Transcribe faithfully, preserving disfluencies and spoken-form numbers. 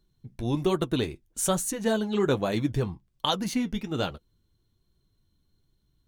പൂന്തോട്ടത്തിലെ സസ്യജാലങ്ങളുടെ വൈവിധ്യം അതിശയിപ്പിക്കുന്നതാണ്.